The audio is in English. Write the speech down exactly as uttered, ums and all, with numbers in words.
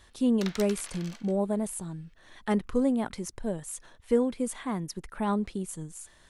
King embraced him more than a son, and pulling out his purse, filled his hands with crown pieces.